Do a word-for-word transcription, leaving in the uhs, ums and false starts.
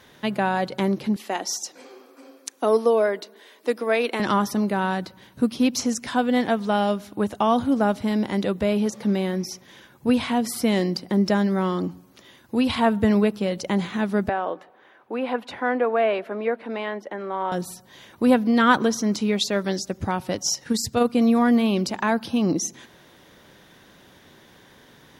my God and confessed, O Lord, the great and awesome God, who keeps his covenant of love with all who love him and obey his commands, we have sinned and done wrong. We have been wicked and have rebelled. We have turned away from your commands and laws. We have not listened to your servants, the prophets, who spoke in your name to our kings.